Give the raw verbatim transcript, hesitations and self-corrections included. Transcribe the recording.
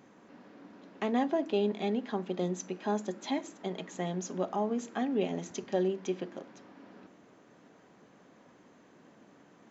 I never gained any confidence because the tests and exams were always unrealistically difficult.